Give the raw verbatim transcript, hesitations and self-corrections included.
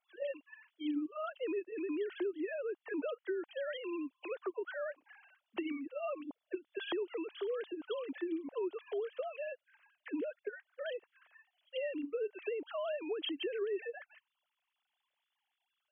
Then, you uh, emit in the near field, yeah, a conductor carrying electrical current. The, um, the, the shield from the source is going to impose a force on that conductor, right? And, but at the same time, once you generate it,